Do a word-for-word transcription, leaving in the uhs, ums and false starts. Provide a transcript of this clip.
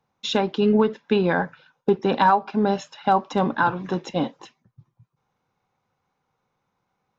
shaking with fear, but the alchemist helped him out of the tent.